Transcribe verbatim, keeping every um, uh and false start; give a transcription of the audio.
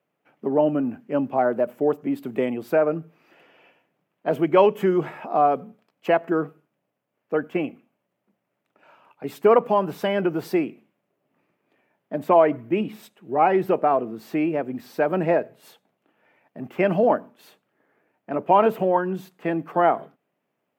the Roman Empire, that fourth beast of Daniel seven. As we go to uh, chapter thirteen. I stood upon the sand of the sea and saw a beast rise up out of the sea, having seven heads and ten horns, and upon his horns ten crowns.